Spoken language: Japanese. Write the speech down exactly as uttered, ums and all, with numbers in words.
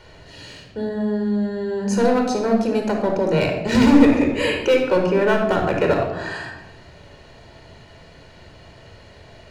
うーんそれは昨日決めたことで結構急だったんだけど、